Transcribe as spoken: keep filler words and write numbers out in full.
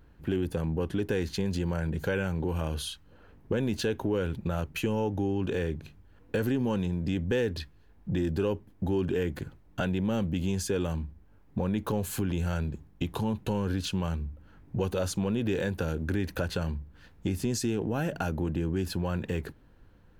play with am, but later he change him mind, he carry am go house. When he check well, na pure gold egg. Every morning, the bird dey drop gold egg, and the man begin sell am. Money come full in hand, he come turn rich man. But as money dey enter, greed catch am. He think say, why I go dey wait one egg?